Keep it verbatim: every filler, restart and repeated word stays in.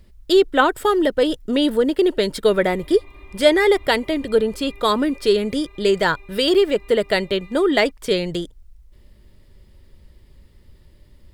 ఈ ప్లాట్ఫాంలపై మీ ఉనికిని పెంచుకోవడానికి, జనాల కంటెంట్ గురించి కామెంట్ చేయండి లేదా వేరే వ్యక్తుల కంటెంట్ను లైక్ చేయండి.